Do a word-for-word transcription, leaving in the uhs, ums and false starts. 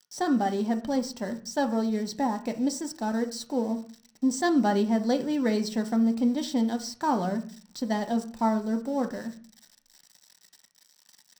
Somebody had placed her several years back at Missus Goddard's school, and somebody had lately raised her from the condition of scholar to that of parlor boarder.